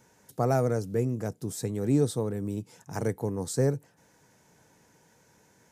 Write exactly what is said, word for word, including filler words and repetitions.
palabras, venga tu señorío sobre mí, a reconocer